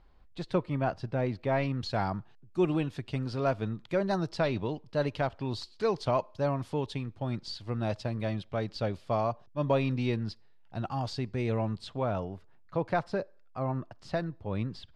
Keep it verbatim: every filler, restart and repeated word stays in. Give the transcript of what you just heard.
Just talking about today's game, Sam, good win for Kings eleven. Going down the table, Delhi Capitals still top. They're on fourteen points from their ten games played so far. Mumbai Indians and R C B are on twelve. Kolkata are on ten points.